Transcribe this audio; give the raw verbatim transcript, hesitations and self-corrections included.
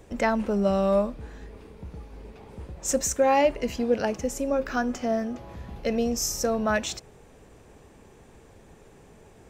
down below. Subscribe if you would like to see more content. It means so much.